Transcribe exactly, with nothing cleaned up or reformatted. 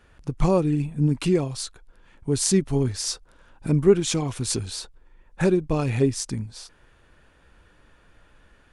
The party in the kiosk was sepoys and British officers, headed by Hastings.